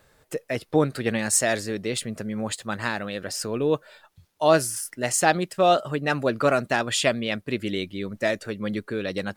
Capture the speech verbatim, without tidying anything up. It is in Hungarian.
egy pont ugyanolyan szerződés, mint ami most van három évre szóló, az leszámítva, hogy nem volt garantálva semmilyen privilégium, tehát hogy mondjuk ő legyen a